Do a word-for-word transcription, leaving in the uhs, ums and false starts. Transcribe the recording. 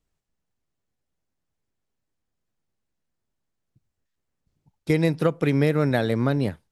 ¿Quién entró primero en Alemania?